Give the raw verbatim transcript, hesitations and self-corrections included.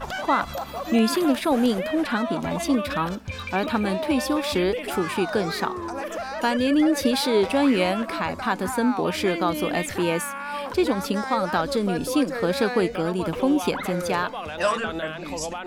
话，女性的寿命通常比男性长，而她们退休时储蓄更少。反年龄歧视专员凯·帕特森博士告诉 S B S， 这种情况导致女性和社会隔离的风险增加。